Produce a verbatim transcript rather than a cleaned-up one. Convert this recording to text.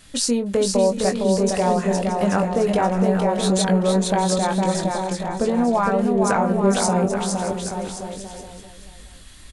Perceived they both that he was Galahad, and up they got on their horses and rode fast after him, but in a while he was out of their sight.